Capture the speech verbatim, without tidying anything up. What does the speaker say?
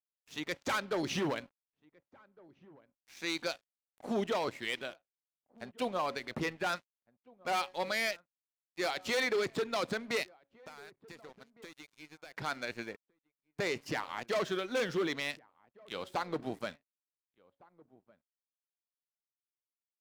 是一个战斗新闻，是一个战斗新闻，是一个护教学的很重要的一个篇章。那我们也要竭力的为真道争辩。当然，这是我们最近一直在看的是这，在假教师的论述里面有三个部分，有三个部分。